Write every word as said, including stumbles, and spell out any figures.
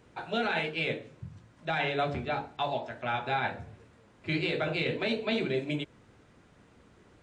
เมื่อไรเอทใดเราถึงจะเอาออกจากกราฟได้คือเอทบางเอทไม่ไม่อยู่ในมินิ